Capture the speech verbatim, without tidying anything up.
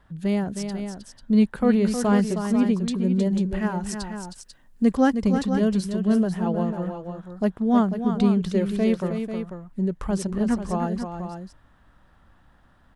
advanced, many courteous signs of greeting to the men who passed, neglecting to notice the women, however, like one who deemed their favor in the present enterprise